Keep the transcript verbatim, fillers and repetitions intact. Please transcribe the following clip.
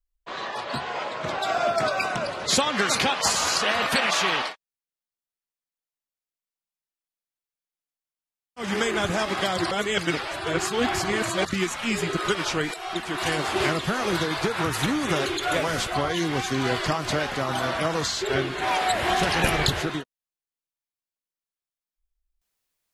Saunders cuts and finishes. You may not have a guy who got in, but as Slinks is, that'd be as easy to penetrate with your cancer. And apparently they did review that yes. last play with the uh, contact on uh, Ellis and check it out and contribute.